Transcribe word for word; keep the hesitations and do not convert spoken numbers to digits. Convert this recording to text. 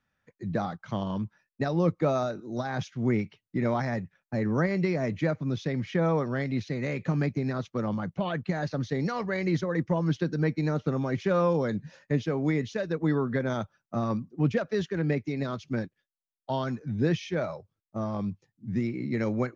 dot com. Now, look, uh, last week, you know, I had I had Randy, I had Jeff on the same show, and Randy's saying, hey, come make the announcement on my podcast. I'm saying, no, Randy's already promised it to make the announcement on my show. And and so we had said that we were going to, um, well, Jeff is going to make the announcement on this show. Um, the, you know, when